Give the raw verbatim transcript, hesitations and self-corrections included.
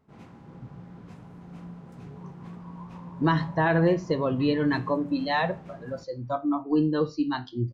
Más tarde se volvieron a compilar para los entornos Windows y Macintosh.